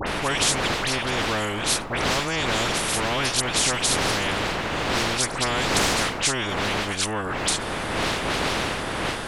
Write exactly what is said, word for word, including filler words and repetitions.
Questions quickly arose, but oddly enough, for all his instructions man, he was inclined to doubt true the meaning of his words.